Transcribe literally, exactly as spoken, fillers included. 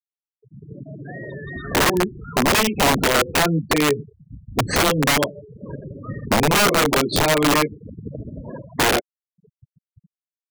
muy importante fondo no reembolsable